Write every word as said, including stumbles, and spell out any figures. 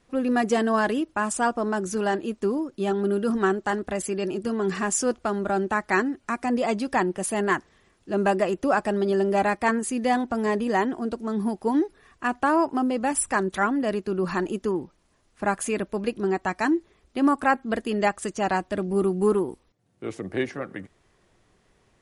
dua puluh lima Januari, pasal pemakzulan itu yang menuduh mantan presiden itu menghasut pemberontakan akan diajukan ke Senat. Lembaga itu akan menyelenggarakan sidang pengadilan untuk menghukum atau membebaskan Trump dari tuduhan itu. Fraksi Republik mengatakan Demokrat bertindak secara terburu-buru.